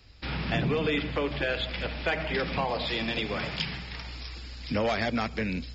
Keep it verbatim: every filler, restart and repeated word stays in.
And will these protests affect your policy in any way? No, I have not been